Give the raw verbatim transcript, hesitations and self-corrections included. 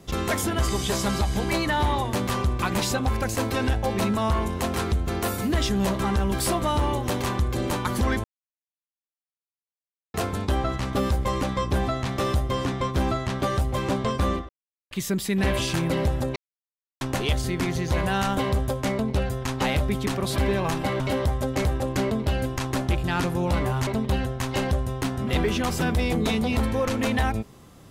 Tak se nezlob, že jsem zapomínal, a když jsem mohl, tak jsem tě neobjímal. Nežil a neluxoval, a kvůli jsem si nevšiml, jak jsi vyřízená a jak by ti prospěla pěkná dovolená. Neběžel jsem vyměnit koruny na